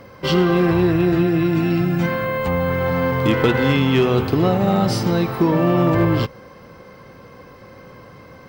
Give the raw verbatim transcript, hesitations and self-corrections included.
И под ее атласной кожей